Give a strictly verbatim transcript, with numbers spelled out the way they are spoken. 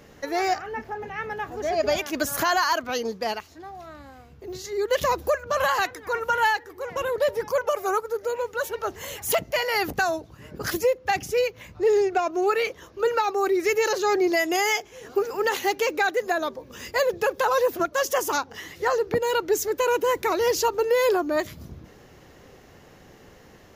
انا كمان عام ما ناخذوش. هي بايت لي بالسخانه أربعين البارح. شنو نجي ونتعب كل مره هكا كل مره هكا كل مره ولادي كل مره نرقدوا ندوروا بلاصه ستة آلاف تو. خديت تاكسي للمعموري ومن المعموري زيد يرجعوني لهنا ونحن هكا قاعدين نلعبوا. انا الدم تاعي ثمنطاش تسعة يا ربي ربي سبيطارات هكا علاش عملنا لهم يا اخي.